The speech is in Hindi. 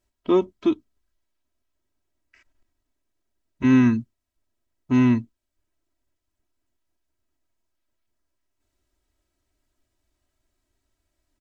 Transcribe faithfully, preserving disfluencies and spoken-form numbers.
तो, तो हम्म। हम्म।